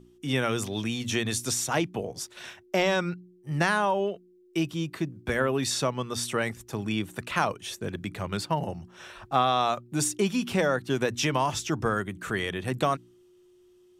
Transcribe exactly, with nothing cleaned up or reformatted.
you know, his legion, his disciples. And now Iggy could barely summon the strength to leave the couch that had become his home. Uh, this Iggy character that Jim Osterberg had created had gone